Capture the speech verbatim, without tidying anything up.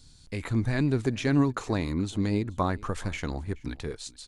A compend of the general claims made by professional hypnotists.